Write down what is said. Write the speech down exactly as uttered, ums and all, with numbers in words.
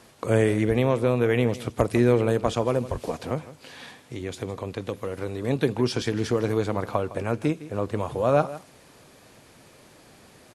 Eh, y venimos de donde venimos. Estos partidos el año pasado valen por cuatro, ¿eh? Y yo estoy muy contento por el rendimiento. Incluso si Luis Suárez hubiese marcado el penalti en la última jugada,